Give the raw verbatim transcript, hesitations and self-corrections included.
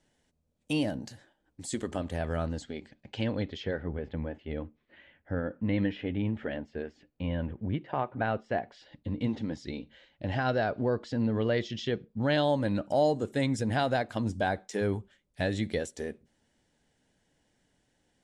And I'm super pumped to have her on this week. I can't wait to share her wisdom with you. Her name is Shadeen Francis, and we talk about sex and intimacy and how that works in the relationship realm and all the things and how that comes back to, as you guessed it,